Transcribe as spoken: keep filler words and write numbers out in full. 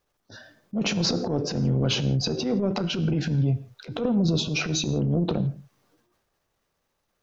Очень высоко оцениваю ваши инициативы, а также брифинги, которые мы заслушали сегодня утром.